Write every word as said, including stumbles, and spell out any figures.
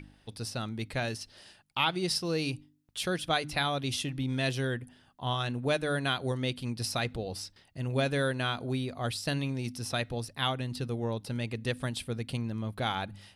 to some, because obviously church vitality should be measured on whether or not we're making disciples and whether or not we are sending these disciples out into the world to make a difference for the kingdom of God.